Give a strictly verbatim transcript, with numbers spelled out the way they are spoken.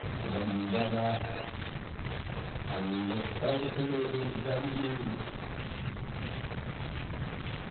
ربنا أن يستغفر للذنب